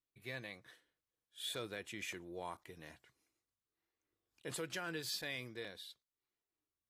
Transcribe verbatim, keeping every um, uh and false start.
beginning, so that you should walk in it. And so John is saying this,